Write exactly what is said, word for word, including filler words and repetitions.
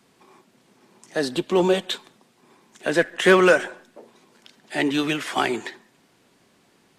as a diplomat, as a traveler, and you will find